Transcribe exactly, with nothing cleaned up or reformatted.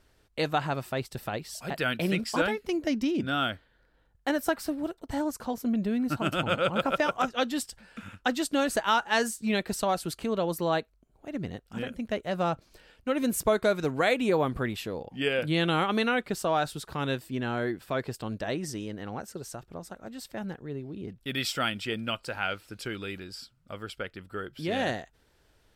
ever have a face-to-face? I don't any, think so. I don't think they did. No. And it's like, so what, what the hell has Coulson been doing this whole time? Like I found, I, I just, I just noticed that as, you know, Cassius was killed, I was like, wait a minute. I yeah. don't think they ever, not even spoke over the radio, I'm pretty sure. Yeah. You know, I mean, I know Cassius was kind of, you know, focused on Daisy and, and all that sort of stuff, but I was like, I just found that really weird. It is strange, yeah, not to have the two leaders of respective groups. Yeah. yeah.